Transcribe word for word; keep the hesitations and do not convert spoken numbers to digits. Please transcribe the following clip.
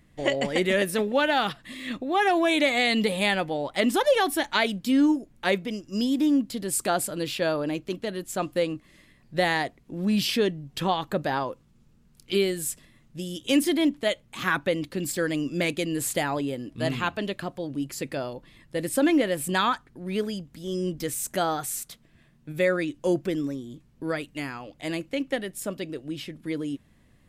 It is what a what a way to end Hannibal. And something else that I do I've been meaning to discuss on the show, and I think that it's something that we should talk about, is the incident that happened concerning Megan Thee Stallion that mm. happened a couple weeks ago. That is something that is not really being discussed very openly right now. And I think that it's something that we should really